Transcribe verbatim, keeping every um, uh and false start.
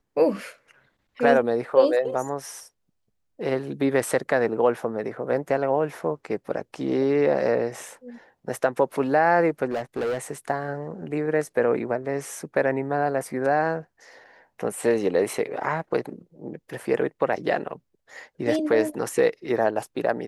Uf, Claro, me dijo, ven, entonces, vamos. Él vive cerca del Golfo, me dijo, vente al Golfo, que por aquí es, no es tan popular y pues las playas están libres, pero igual es súper animada la ciudad. Entonces yo le dije, ah, pues me prefiero ir por allá, ¿no? Y sí, no. después, no sé, ir a las pirámides.